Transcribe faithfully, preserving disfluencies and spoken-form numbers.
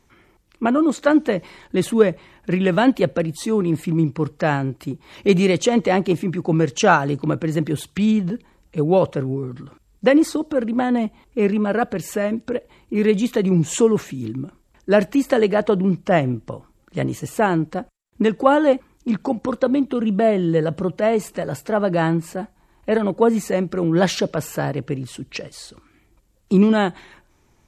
Ma nonostante le sue rilevanti apparizioni in film importanti e di recente anche in film più commerciali, come per esempio Speed e Waterworld, Dennis Hopper rimane e rimarrà per sempre il regista di un solo film, l'artista legato ad un tempo, gli anni sessanta, nel quale il comportamento ribelle, la protesta e la stravaganza erano quasi sempre un lasciapassare per il successo. In una